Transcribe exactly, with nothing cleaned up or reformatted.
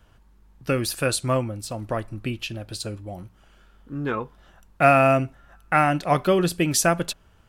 those first moments on Brighton Beach in episode one? No. Um, and our goal is being sabotaged.